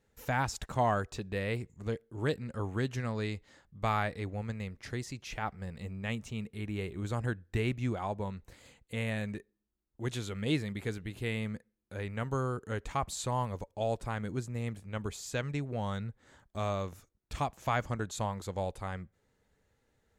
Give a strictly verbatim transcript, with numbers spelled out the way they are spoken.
Fast Car today, written originally by a woman named Tracy Chapman in nineteen eighty-eight. It was on her debut album, and which is amazing because it became a number a top song of all time. It was named number seventy-one of top five hundred songs of all time